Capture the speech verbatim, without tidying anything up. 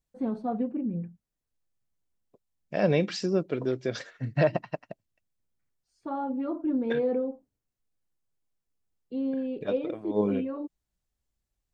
Assim, eu só vi o primeiro. É, nem precisa perder o tempo. Só vi o primeiro. E Já tá esse bom, já. filme